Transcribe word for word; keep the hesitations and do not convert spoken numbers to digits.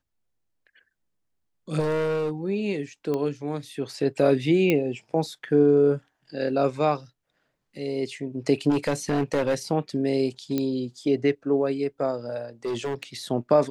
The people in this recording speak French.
Heu, oui, je te rejoins sur cet avis. Heu, je pense que, heu, la V A R est une technique assez intéressante, mais qui qui est déployée par, heu, des gens qui sont pas